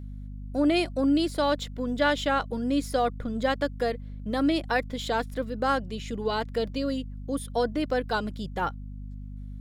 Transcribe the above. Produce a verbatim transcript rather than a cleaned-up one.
उ'नें उन्नी सौ छपुंजा शा उन्नी सौ ठुंजा तक्कर नमें अर्थशास्त्र विभाग दी शुरुआत करदे होई उस औह्‌दे पर कम्म कीता।